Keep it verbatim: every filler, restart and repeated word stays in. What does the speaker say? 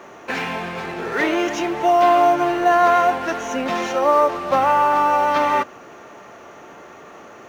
reaching for a love that seems so far.